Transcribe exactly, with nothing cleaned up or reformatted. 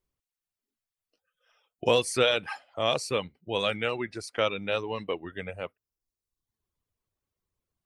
Well said. Awesome. Well, I know we just got another one, but we're gonna have